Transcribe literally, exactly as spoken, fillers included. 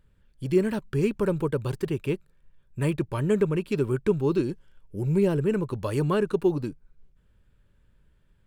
இது என்னடா பேய் படம் போட்ட பர்த்டே கேக்! நைட் பன்னெண்டு மணிக்கு இத வெட்டும்போது உண்மையாலுமே நமக்கு பயமா இருக்கப் போகுது.